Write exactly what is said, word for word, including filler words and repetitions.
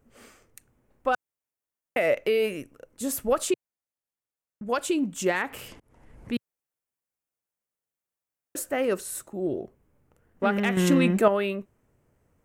But yeah, it, just watching watching Jack be first day of school, like mm. actually going